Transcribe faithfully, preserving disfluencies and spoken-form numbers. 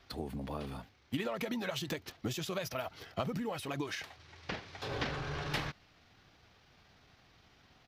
Trouve, mon brave. Il est dans la cabine de l'architecte, Monsieur Sauvestre, là. Un peu plus loin, sur la gauche.